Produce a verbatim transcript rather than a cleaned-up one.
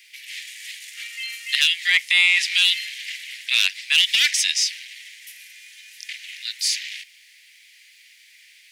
Now break these metal, uh, metal boxes. Let's